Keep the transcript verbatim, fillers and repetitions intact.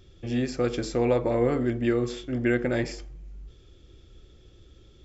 technologies such as solar power will be also will be recognised